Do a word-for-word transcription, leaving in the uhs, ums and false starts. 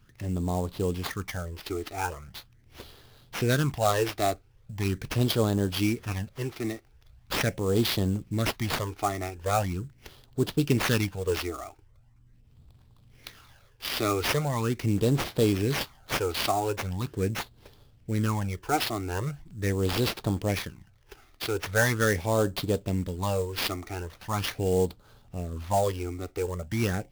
and the molecule just returns to its atoms. So that implies that the potential energy at an infinite separation must be some finite value, which we can set equal to zero. So similarly, condensed phases, so solids and liquids, we know when you press on them, they resist compression. So it's very, very hard to get them below some kind of threshold uh, volume that they want to be at.